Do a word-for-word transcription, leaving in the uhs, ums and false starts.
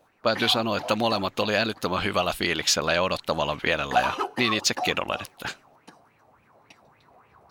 Täytyy sanoa, että molemmat oli älyttömän hyvällä fiiliksellä ja odottavalla mielellä ja niin itsekin olen, että